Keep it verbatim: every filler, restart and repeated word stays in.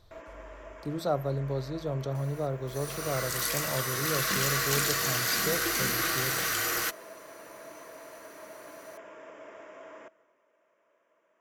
دیروز اولین بازی جام جهانی برگزار شد و عربستان آبروی آسیا رو برد و پنج صفر به روسیه داد.